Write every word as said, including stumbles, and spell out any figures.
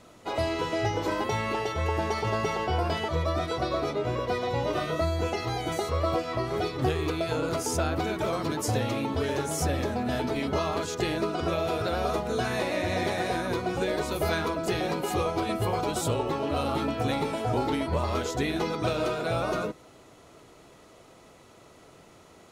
Lay aside the garment stained with sin and be washed in the blood of the Lamb. There's a fountain flowing for the soul unclean, will be washed in the blood of